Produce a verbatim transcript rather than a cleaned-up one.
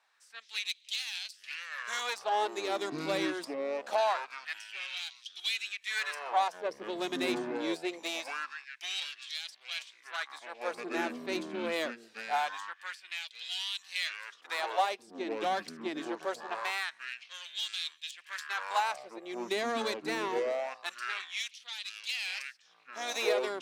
simply to guess who is on the other player's card. And so uh, the way that you do it is a process of elimination using these boards. You ask questions like, does your person have facial hair? Uh, does your person have blonde hair? Do they have light skin, dark skin? Is your person a man or a woman? Does your person have glasses? And you narrow it down until you try to guess who the other